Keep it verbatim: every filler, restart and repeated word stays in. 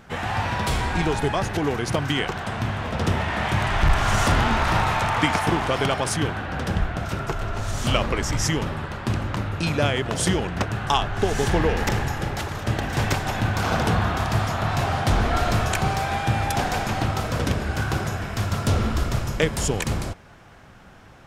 Y los demás colores también. Disfruta de la pasión, la precisión y la emoción a todo color. Epson.